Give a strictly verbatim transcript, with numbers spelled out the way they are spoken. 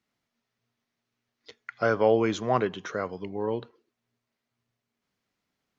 I have always wanted to travel the world.